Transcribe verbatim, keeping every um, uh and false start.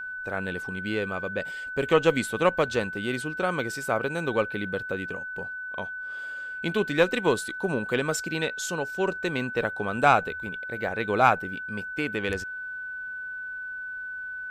tranne le funivie, ma vabbè, perché ho già visto troppa gente ieri sul tram che si stava prendendo qualche libertà di troppo. Oh. In tutti gli altri posti, comunque, le mascherine sono fortemente raccomandate, quindi, regà, regolatevi, mettetevele...